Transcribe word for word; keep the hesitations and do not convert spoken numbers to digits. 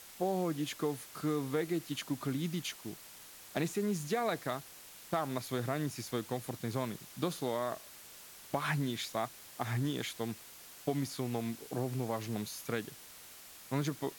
pohodičkou, v kvegetičku, klídičku. A nie ste ani zďaleka tam na svojej hranici svojej komfortnej zóny. Doslova pahníš sa a hnieš v tom pomyselnom rovnovážnom strede. Lenže po,